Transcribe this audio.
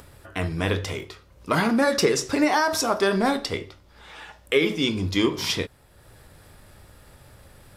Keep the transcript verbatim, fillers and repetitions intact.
and meditate. Learn how to meditate. There's plenty of apps out there to meditate. Eighth thing you can do, shit.